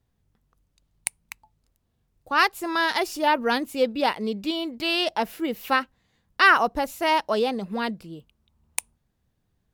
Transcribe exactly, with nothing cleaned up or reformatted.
Kwatema ahyia abranteɛ bi a ne din de Afrifa a ɔpɛ sɛ ɔyɛ ne ho ade.